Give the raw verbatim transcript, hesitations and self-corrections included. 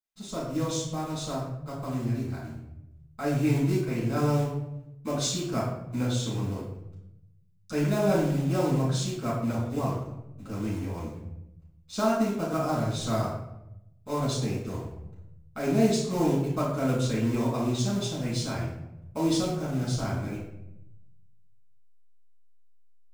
sa Diyos para sa kapangyarihan ay hindi kailangang magsikap na sumunod. Kailangan ninyong magsikap na huwag gawin yon. Sa ating pag-aaral sa oras na ito, ay nais kong ipagkaloob sa inyo ang isang sanaysay o isang karanasan na